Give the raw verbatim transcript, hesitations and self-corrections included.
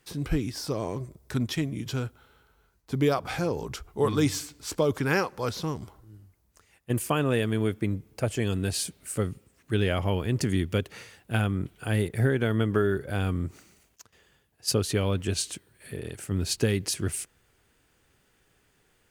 in peace are continue to to be upheld, or at mm. least spoken out by some. And finally, I mean, we've been touching on this for really our whole interview, but um, I heard, I remember um, a sociologist uh, from the States ref-